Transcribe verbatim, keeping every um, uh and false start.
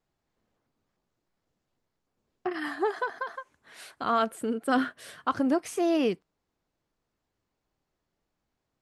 아, 진짜. 아, 근데 혹시